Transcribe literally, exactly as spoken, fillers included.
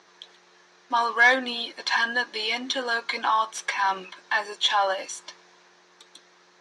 Mulroney attended the Interlochen Arts Camp as a cellist.